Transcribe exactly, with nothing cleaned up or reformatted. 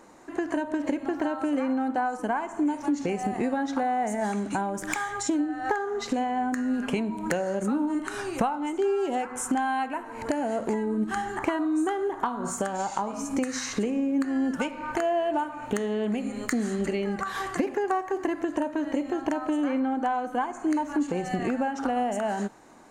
Trippel, trappel, trippel, trappel, in und aus, reißen auf den Spesen übern Schlern aus. Hinterm Schlern kommt der Mond, fangen die Hexner gleich da un, kämmen außer aus die Schlend, wickel, wackel, mitten Grind. Wickel, wackel, trippel, trappel, trippel, trappel, in und aus, reißen auf den Spesen übern Schlern.